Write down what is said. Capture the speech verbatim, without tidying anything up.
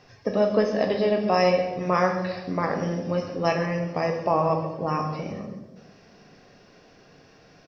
The book was edited by Mark Martin with lettering by Bob Lapham.